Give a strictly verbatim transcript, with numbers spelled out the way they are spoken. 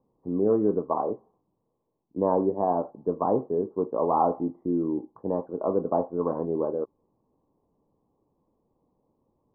to mirror your device. Now you have devices, which allows you to connect with other devices around you, whether